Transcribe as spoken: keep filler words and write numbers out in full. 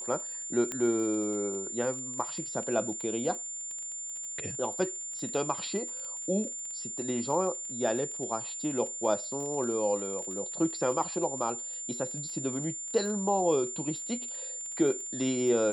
Hein. Le, le... Il y a un marché qui s'appelle la Boqueria. Okay. Et en fait, c'est un marché où c'était, les gens y allaient pour acheter leurs poissons, leurs leur, leur trucs. C'est un marché normal. Et ça c'est devenu tellement euh, touristique que les, euh,